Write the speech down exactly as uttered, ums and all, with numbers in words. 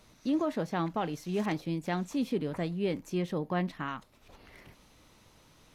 英国首相鲍里斯·约翰逊将继续留在医院接受观察。